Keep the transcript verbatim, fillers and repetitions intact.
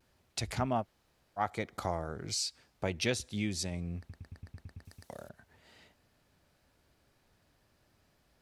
to come up with rocket cars by just using